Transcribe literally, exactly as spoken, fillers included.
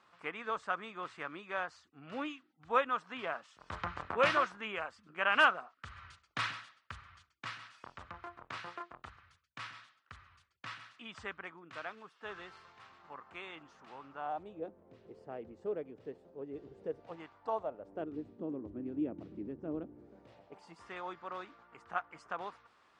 Queridos amigos y amigas, muy buenos días. Buenos días, Granada. Y se preguntarán ustedes por qué en su onda amiga, esa emisora que usted oye, usted oye todas las tardes, todos los mediodías a partir de esta hora, existe hoy por hoy esta, esta voz